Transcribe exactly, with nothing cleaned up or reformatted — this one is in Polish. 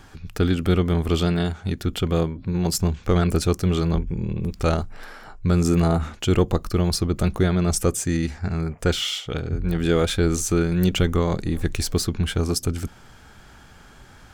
Te liczby robią wrażenie i tu trzeba mocno pamiętać o tym, że no, ta benzyna czy ropa, którą sobie tankujemy na stacji, też nie wzięła się z niczego i w jakiś sposób musiała zostać wy...